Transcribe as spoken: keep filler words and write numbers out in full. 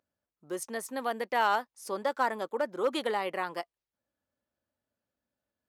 பிசினஸ்னு வந்துட்டா சொந்தக்காரங்க கூட துரோகிகள் ஆயிடுறாங்க.